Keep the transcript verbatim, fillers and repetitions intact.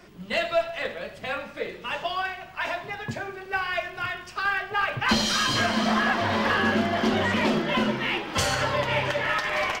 Never ever tell fibs. My boy, I have never told a lie in my entire life.